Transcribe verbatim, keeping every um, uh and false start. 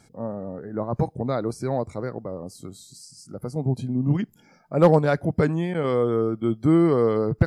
euh, et le rapport qu'on a à l'océan à travers bah, ce, ce, la façon dont il nous nourrit. Alors on est accompagné euh, de deux euh,